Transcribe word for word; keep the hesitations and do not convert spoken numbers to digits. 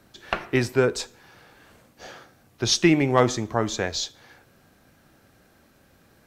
is that the steaming roasting process